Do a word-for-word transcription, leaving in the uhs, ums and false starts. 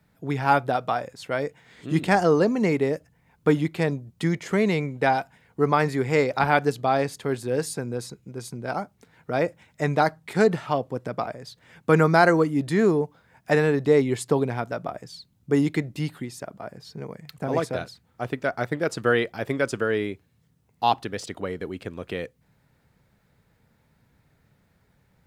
we have that bias, right? Mm. You can't eliminate it, but you can do training that reminds you, hey, I have this bias towards this and this, this and that, right? And that could help with the bias. But no matter what you do, at the end of the day, you're still going to have that bias. But you could decrease that bias in a way. If that I makes like sense. that. I think that I think that's a very I think that's a very optimistic way that we can look at